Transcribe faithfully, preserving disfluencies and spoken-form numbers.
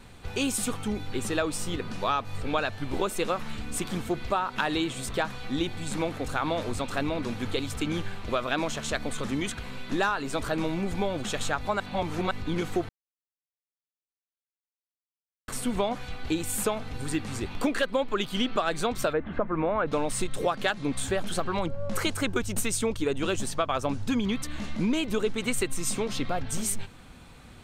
Et surtout, et c'est là aussi voilà, pour moi la plus grosse erreur, c'est qu'il ne faut pas aller jusqu'à l'épuisement, contrairement aux entraînements donc de calisthénie, on va vraiment chercher à construire du muscle. Là, les entraînements mouvement, vous cherchez à prendre en vous, il ne faut pas souvent et sans vous épuiser. Concrètement pour l'équilibre par exemple, ça va être tout simplement d'en lancer trois quatre, donc faire tout simplement une très très petite session qui va durer je sais pas par exemple deux minutes, mais de répéter cette session je sais pas dix